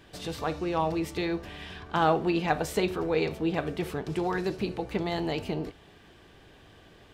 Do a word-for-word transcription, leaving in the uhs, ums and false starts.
just like we always do. Uh, we have a safer way if we have a different door that people come in, they can